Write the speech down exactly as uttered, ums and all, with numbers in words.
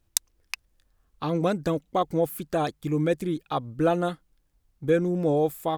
Angbãn dan kpak ŋɔ́ fita kilometri ablana bɛ́nu mɔ́ fá